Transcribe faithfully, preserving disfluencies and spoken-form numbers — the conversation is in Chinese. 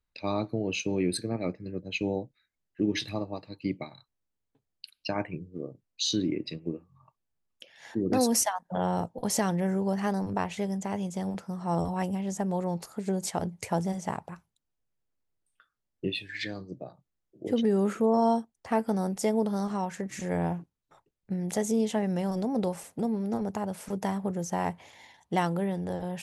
他跟我说，有一次跟他聊天的时候，他说，如果是他的话，他可以把家庭和事业兼顾得很好。我在想，那我想着，我想着，如果他能把事业跟家庭兼顾得很好的话，应该是在某种特质的条条件下吧。也许是这样子吧。我只就比如说，他可能兼顾的很好，是指，嗯，在经济上面没有那么多负那么那么大的负担，或者在两个人的